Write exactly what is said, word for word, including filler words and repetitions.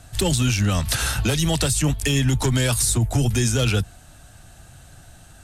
quatorze juin. L'alimentation et le commerce au cours des âges à